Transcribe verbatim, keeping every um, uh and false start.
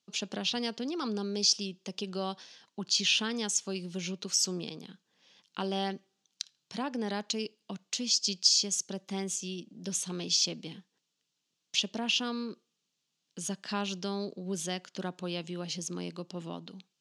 przepraszania to nie mam na myśli takiego uciszania swoich wyrzutów sumienia, ale pragnę raczej oczyścić się z pretensji do samej siebie. Przepraszam za każdą łzę, która pojawiła się z mojego powodu.